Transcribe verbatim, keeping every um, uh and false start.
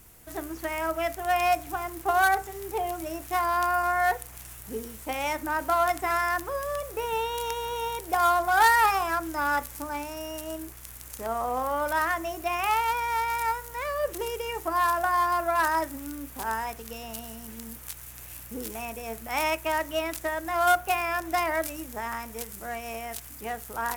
Some swell with a wedge when forcing to guitar. He says, my boys, I'm wounded, although I am not slain. So lie me down, I'll bleed you while I rise and fight again. He leaned his back against an oak and there resigned his breath, just like